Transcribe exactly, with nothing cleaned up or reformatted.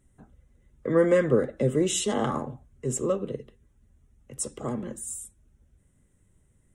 And remember, every shall is loaded. It's a promise.